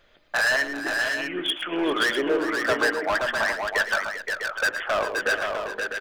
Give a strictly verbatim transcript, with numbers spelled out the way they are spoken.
And I used to regularly come and watch my mother. That's how, that's how, that's